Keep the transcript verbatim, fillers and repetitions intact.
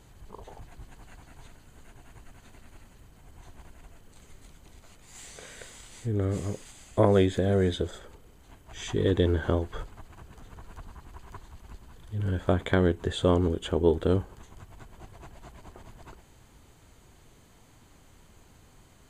You know, all these areas of shading help. You know, if I carried this on, which I will do,